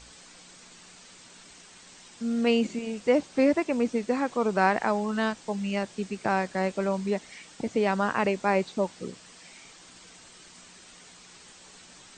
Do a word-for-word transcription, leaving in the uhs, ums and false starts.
Me hiciste, fíjate que me hiciste acordar a una comida típica de acá de Colombia que se llama arepa de choclo.